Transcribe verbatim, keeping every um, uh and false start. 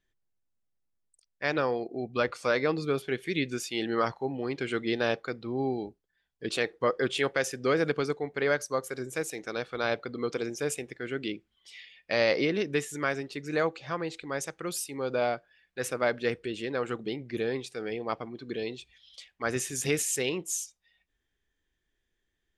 É, não, o Black Flag é um dos meus preferidos, assim, ele me marcou muito. Eu joguei na época do. Eu tinha, eu tinha o P S dois e depois eu comprei o Xbox trezentos e sessenta, né? Foi na época do meu trezentos e sessenta que eu joguei. É, ele, desses mais antigos, ele é o que realmente que mais se aproxima da, dessa vibe de R P G, né? É um jogo bem grande também, um mapa muito grande. Mas esses recentes.